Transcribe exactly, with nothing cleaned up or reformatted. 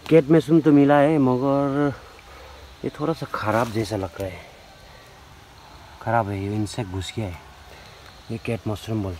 Cat में सुन तो मिला है मगर ये थोड़ा सा ख़राब जैसा लग रहा है। ख़राब है, ये इंसेक्ट घुस गया है। ये कैट मशरूम बोलते हैं।